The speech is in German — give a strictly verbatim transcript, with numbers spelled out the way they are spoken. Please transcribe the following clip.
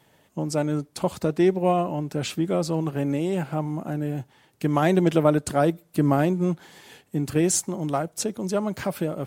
Und seine Tochter Deborah und der Schwiegersohn René haben eine Gemeinde, mittlerweile drei Gemeinden in Dresden und Leipzig. Und sie haben einen Kaffee